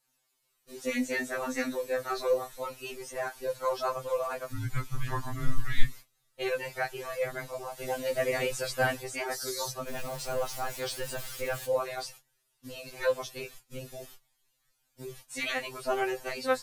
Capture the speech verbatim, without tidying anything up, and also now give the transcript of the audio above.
Sen sen sellaisen tuntijatasolla on ihmisiä, jotka osaavat olla aika ei ole ehkä ihan hirveän kovaa pidä meteliä itsestään, ja siellä kyllä johtaminen on sellaista, että jos et sä pidä puolias, niin helposti niinku silleen niin kuin sanoin, että isoissa